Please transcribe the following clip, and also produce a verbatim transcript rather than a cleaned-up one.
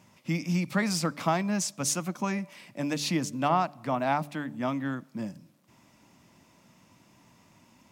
He, he praises her kindness specifically, and that she has not gone after younger men.